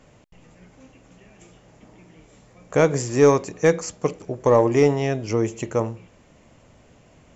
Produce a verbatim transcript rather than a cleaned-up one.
как сделать экспорт управления джойстиком